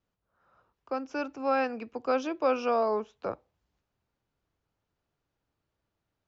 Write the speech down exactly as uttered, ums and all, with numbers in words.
концерт ваенги покажи пожалуйста